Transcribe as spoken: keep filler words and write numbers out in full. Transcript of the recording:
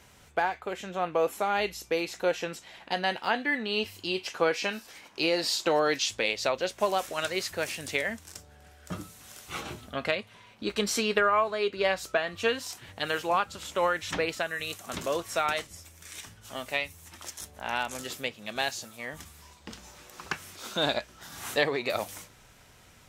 back cushions on both sides, base cushions, and then underneath each cushion is storage space. I'll just pull up one of these cushions here. Okay, you can see they're all A B S benches, and there's lots of storage space underneath on both sides. Okay, um, I'm just making a mess in here. There we go.